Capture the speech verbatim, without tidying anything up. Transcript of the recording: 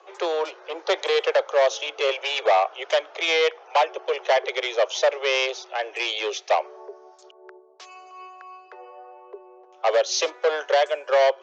tool integrated across Retail Viva, you can create multiple categories of surveys and reuse them. Our simple drag and drop